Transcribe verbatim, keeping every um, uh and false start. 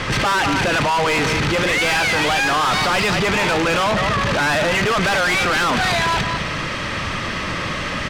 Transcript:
spot instead of always giving it gas and letting off. So I just given it a little, uh, and you're doing better each round.